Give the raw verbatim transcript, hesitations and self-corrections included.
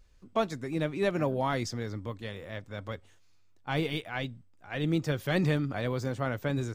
a bunch of things. You know, you never know why somebody doesn't book you after that. But I, I, I didn't mean to offend him. I wasn't trying to offend his